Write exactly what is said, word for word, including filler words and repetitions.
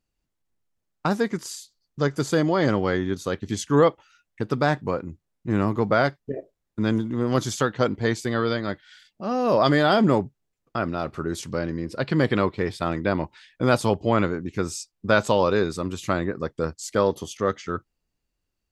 I think it's like the same way in a way. It's like if you screw up, hit the back button, you know, go back. Yeah. And then once you start cutting, pasting everything, like, oh, I mean, I'm no, I'm not a producer by any means. I can make an okay sounding demo. And that's the whole point of it, because that's all it is. I'm just trying to get like the skeletal structure.